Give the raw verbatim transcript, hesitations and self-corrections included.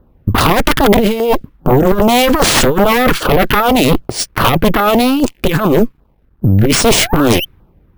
भाटकगृहे पूर्वमेव सोलार् फलकानि स्थापितानि इत्यहं विशिष्मि।